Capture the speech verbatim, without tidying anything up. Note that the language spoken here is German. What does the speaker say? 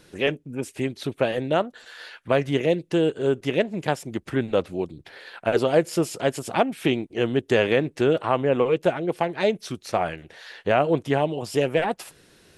Rentensystem zu verändern, weil die Rente, äh, die Rentenkassen geplündert wurden. Also als es, als es anfing äh, mit der Rente, haben ja Leute angefangen einzuzahlen. Ja, und die haben auch sehr wertvoll